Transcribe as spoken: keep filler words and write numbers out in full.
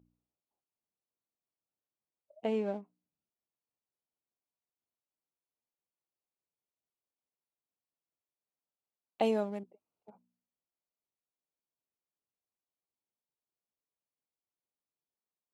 أيوه. أيوه بجد صح.